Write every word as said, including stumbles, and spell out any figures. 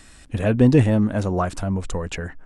It had been to him as a lifetime of torture.